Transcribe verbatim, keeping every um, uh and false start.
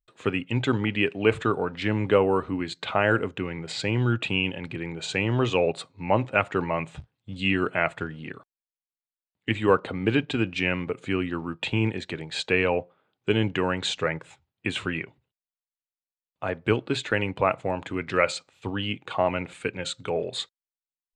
for the intermediate lifter or gym goer who is tired of doing the same routine and getting the same results month after month, year after year. If you are committed to the gym but feel your routine is getting stale, then Enduring Strength is for you. I built this training platform to address three common fitness goals: